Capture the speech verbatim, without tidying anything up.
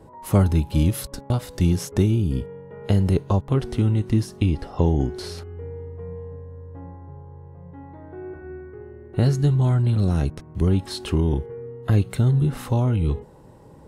for the gift of this day and the opportunities it holds. As the morning light breaks through, I come before you,